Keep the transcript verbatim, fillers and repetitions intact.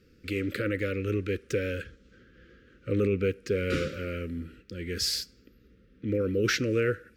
game kind of got a little bit, uh, a little bit, uh, um, I guess, more emotional there.